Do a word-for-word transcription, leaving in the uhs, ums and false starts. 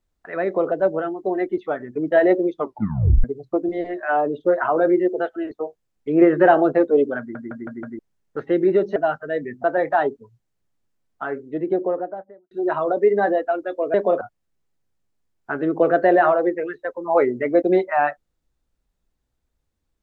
আরে ভাই, কলকাতা ঘোরার মতো অনেক কিছু আছে, তুমি চাইলে তুমি সব করো। বিশেষ করে তুমি আহ, নিশ্চয়ই হাওড়া ব্রিজের কথা শুনেছো। ইংরেজদের আমল থেকে তৈরি করা ব্রিজ। তো সেই ব্রিজ হচ্ছে রাস্তাটাই বেশ, তাতে একটা আইকন। আর যদি কেউ কলকাতা আসে, যদি হাওড়া ব্রিজ না যায়, তাহলে তার কলকাতায় কলকাতা। আর তুমি কলকাতা এলে হাওড়া ব্রিজ দেখলে সেটা কোনো হয় দেখবে তুমি।